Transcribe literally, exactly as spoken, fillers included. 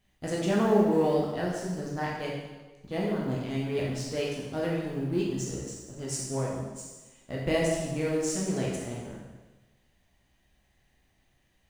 As a general rule, Edison does not get genuinely angry at mistakes and other human weaknesses of his subordinates. At best, he merely simulates anger.